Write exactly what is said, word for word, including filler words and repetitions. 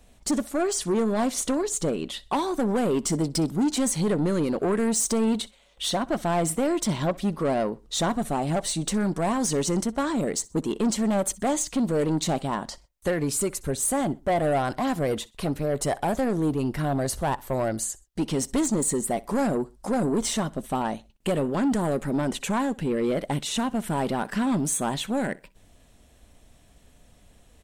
to the first real-life store stage, all the way to the did we just hit a million orders stage. Shopify is there to help you grow. Shopify helps you turn browsers into buyers with the internet's best converting checkout. thirty-six percent better on average compared to other leading commerce platforms. Because businesses that grow, grow with Shopify. Get a one dollar per month trial period at shopify dot com slash work.